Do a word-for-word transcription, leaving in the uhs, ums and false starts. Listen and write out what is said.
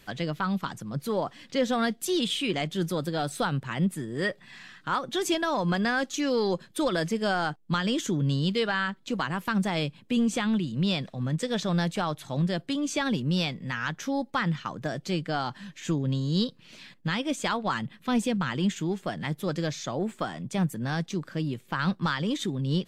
呃这个方法怎么做。这个时候呢，继续来制作这个蒜盘子。好，之前呢我们呢就做了这个马铃薯泥，对吧？就把它放在冰箱里面。我们这个时候呢就要从这冰箱里面拿出拌好的这个薯泥，拿一个小碗放一些马铃薯粉来做这个手粉，这样子呢就可以防马铃薯泥